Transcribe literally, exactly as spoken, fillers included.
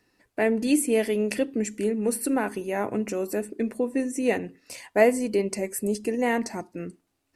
Beim diesjährigen Krippenspiel mussten Maria und Joseph improvisieren, weil sie den Text nicht gelernt hatten.